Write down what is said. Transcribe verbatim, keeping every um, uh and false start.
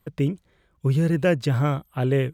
ᱛᱤᱧ ᱩᱭᱦᱟᱹᱨ ᱮᱫᱟ ᱡᱟᱦᱟᱸ ᱟᱞᱮ